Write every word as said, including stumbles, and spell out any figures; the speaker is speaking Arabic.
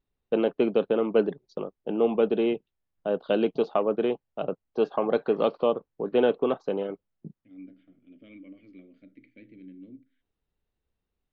انك تقدر تنام بدري. مثلا النوم بدري هتخليك تصحى بدري، هتصحى مركز اكتر، والدنيا هتكون احسن يعني. عندك حق، انا فعلا بلاحظ لو اخدت كفايتي من النوم